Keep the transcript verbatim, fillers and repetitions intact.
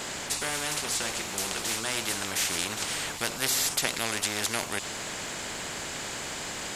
experimental circuit board that we made in the machine, but this technology is not really